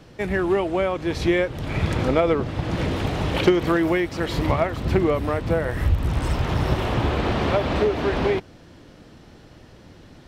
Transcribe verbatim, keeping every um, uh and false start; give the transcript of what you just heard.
In here real well just yet. Another two or three weeks. There's some. There's two of them right there. Another two or three weeks.